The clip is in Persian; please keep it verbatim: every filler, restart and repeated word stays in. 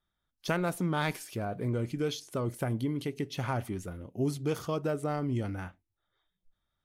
چند لحظه مکث کرد، انگار که داشت سبک سنگین میکرد که چه حرفی بزنه. عذر بخواد ازم یا نه؟